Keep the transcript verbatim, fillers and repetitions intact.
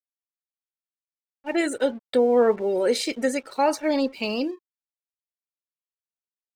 That is adorable. Is she does it cause her any pain?